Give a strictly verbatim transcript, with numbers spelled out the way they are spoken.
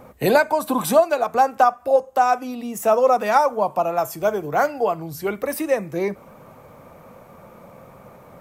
En la construcción de la planta potabilizadora de agua para la ciudad de Durango, anunció el presidente,